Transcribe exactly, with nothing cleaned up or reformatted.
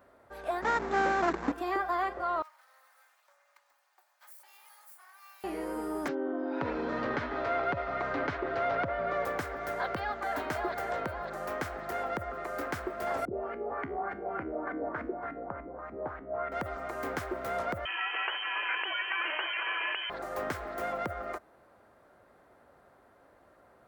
And I know I can't let go.